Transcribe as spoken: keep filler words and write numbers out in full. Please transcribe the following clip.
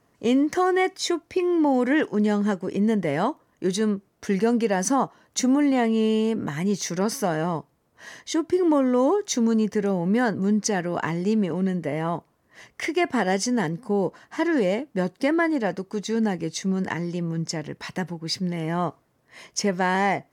인터넷 쇼핑몰을 운영하고 있는데요. 요즘 불경기라서 주문량이 많이 줄었어요. 쇼핑몰로 주문이 들어오면 문자로 알림이 오는데요. 크게 바라진 않고 하루에 몇 개만이라도 꾸준하게 주문 알림 문자를 받아보고 싶네요. 제발